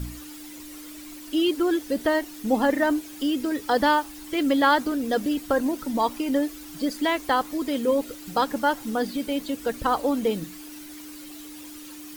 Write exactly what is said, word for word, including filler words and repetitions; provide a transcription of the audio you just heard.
ईद उल फितर, मुहर्रम, ईद उल अधा ते मिलाद उन नबी प्रमुख मौके न जिसलै टापू दे लोक बक्ख बक्ख मस्जिदें च कट्ठा होंदे न।